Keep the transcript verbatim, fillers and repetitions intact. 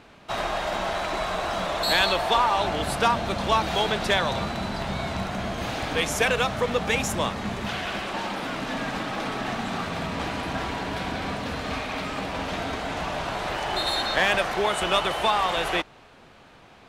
And the foul will stop the clock momentarily. They set it up from the baseline. And of course another foul as they